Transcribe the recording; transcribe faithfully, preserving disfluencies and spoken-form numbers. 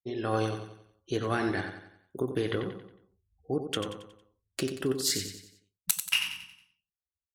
ni loyo i Rwanda gubedo Hutu ki Tutsi.